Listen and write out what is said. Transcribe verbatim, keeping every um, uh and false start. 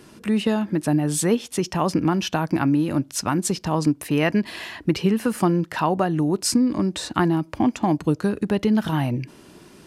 Blücher mit seiner sechzigtausend Mann starken Armee und zwanzigtausend Pferden mit Hilfe von Kauber Lotsen und einer Pontonbrücke über den Rhein.